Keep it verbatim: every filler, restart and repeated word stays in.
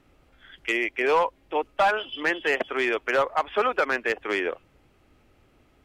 que quedó totalmente destruido, pero absolutamente destruido.